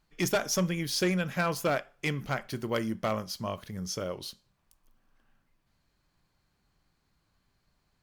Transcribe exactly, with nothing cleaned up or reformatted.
Is that something you've seen, and how's that impacted the way you balance marketing and sales?